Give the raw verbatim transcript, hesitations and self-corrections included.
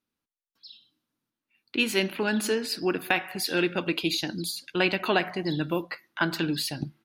These influences would affect his early publications, later collected in the book "Andalusian".